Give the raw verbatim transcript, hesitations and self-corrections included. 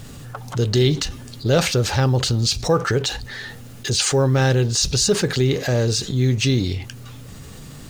The date left of Hamilton's portrait is formatted specifically as U G.